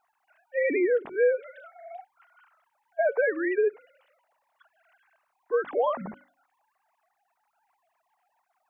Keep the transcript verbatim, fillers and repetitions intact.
Any of this? As I read it. Verse one.